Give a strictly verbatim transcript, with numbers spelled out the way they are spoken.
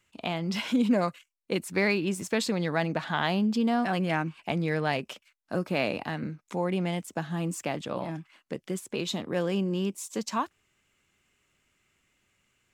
And, you know, it's very easy, especially when you're running behind, you know, oh, like, yeah. and you're like, okay, I'm forty minutes behind schedule, yeah. but this patient really needs to talk